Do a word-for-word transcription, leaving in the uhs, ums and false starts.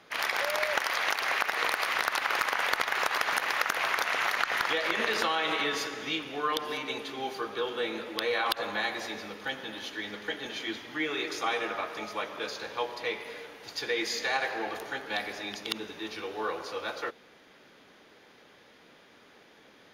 Yeah, InDesign is the world-leading tool for building layout and magazines in the print industry, and the print industry is really excited about things like this to help take today's static world of print magazines into the digital world. So that's our